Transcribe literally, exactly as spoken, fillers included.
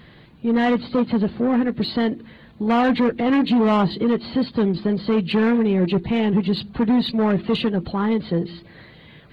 The United States has a four hundred percent larger energy loss in its systems than, say, Germany or Japan, who just produce more efficient appliances.